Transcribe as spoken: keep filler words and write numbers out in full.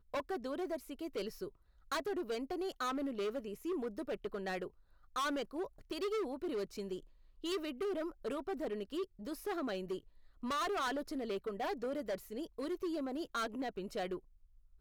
ఒక్క దూరదర్శికే తెలుసు. అతడు వెంటనే ఆమెను లేవదీసి ముద్దు పెట్టుకున్నాడు. ఆమెకు తిరిగి ఊపిరి వచ్చింది. ఈ విడ్డూరం రూపధరునికి దుస్సహమైంది. మారు ఆలోచన లేకుండా దూరదర్శిని ఉరితీయమని ఆజ్ఞాపించాడు.